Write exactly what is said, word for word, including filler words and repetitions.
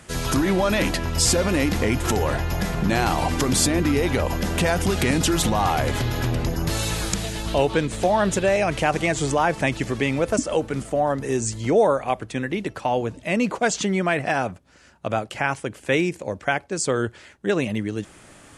three one eight, seven eight eight four. Now, from San Diego, Catholic Answers Live. Open Forum today on Catholic Answers Live. Thank you for being with us. Open Forum is your opportunity to call with any question you might have about Catholic faith or practice or really any religion.